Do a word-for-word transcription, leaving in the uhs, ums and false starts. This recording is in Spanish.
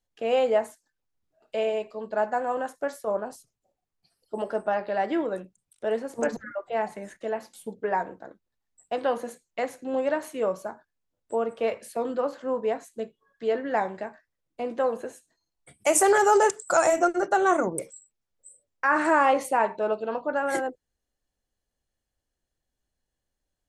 que ellas eh, contratan a unas personas como que para que la ayuden, pero esas personas lo que hacen es que las suplantan. Entonces es muy graciosa porque son dos rubias de piel blanca, entonces... ¿Ese no es donde, es donde están las rubias? Ajá, exacto, lo que no me acordaba era de...